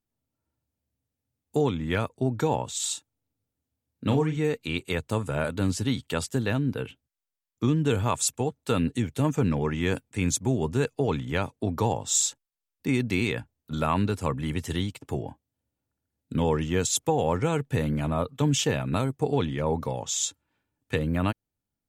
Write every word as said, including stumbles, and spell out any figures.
Olja och gas. Norge är ett av världens rikaste länder. Under havsbotten utanför Norge finns både olja och gas. Det är det landet har blivit rikt på. Norge sparar pengarna de tjänar på olja och gas. Pengarna